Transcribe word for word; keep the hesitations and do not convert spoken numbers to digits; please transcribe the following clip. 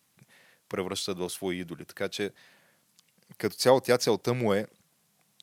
превръщат в свои идоли. Така че като цяло тя целта му е